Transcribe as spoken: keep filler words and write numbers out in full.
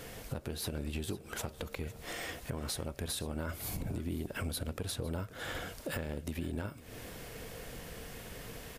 la persona di Gesù, il fatto che è una sola persona divina, è una sola persona eh, divina,